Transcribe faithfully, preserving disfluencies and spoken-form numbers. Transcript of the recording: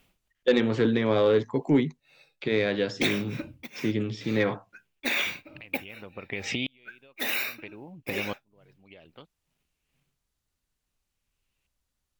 Tenemos el Nevado del Cocuy, que allá sí, sí, sí neva. Entiendo, porque sí, yo he ido acá en Perú, tenemos lugares muy altos.